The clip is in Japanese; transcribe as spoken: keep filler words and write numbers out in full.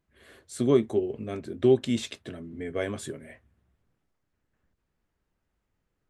すごいこう、なんていうの、同期意識っていうのは芽生えますよね。